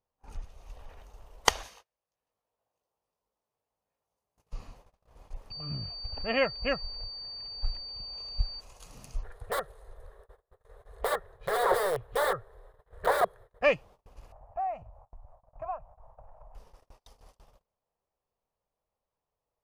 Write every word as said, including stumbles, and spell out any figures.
Right here, here. Here. Here. Here. Here. Hey.